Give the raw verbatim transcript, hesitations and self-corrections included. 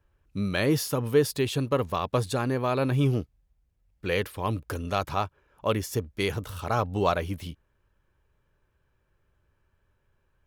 میں اس سب وے اسٹیشن پر واپس جانے والا نہیں ہوں۔ پلیٹ فارم گندا تھا اور اس سے بے حد خراب بو آ رہی تھی۔